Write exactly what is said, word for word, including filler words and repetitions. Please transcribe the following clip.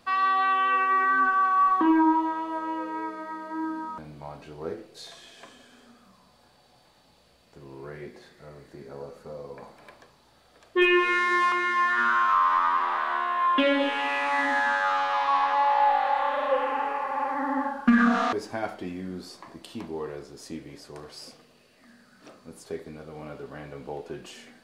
And modulate the rate of the L F O. You just have to use the keyboard as a C V source. Let's take another one of the random voltage